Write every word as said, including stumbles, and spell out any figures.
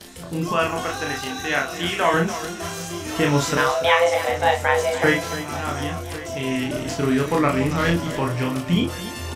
un cuaderno perteneciente a T. Lawrence que mostraba Straight Arabia, eh, distribuido por la reina Isabel y por John Dee.